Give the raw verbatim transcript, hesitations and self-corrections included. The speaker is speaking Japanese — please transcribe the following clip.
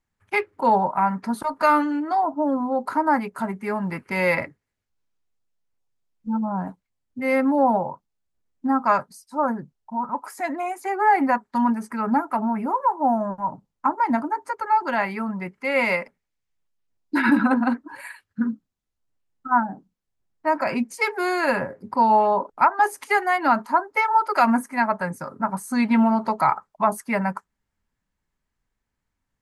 結構、あの、図書館の本をかなり借りて読んでて、はい。で、もう、なんか、そう、ご、ろくせん年生ぐらいだと思うんですけど、なんかもう読む本、あんまりなくなっちゃったなぐらい読んでて、はい。なんか一部、こう、あんま好きじゃないのは探偵物とかあんま好きなかったんですよ。なんか推理物とかは好きじゃなくて。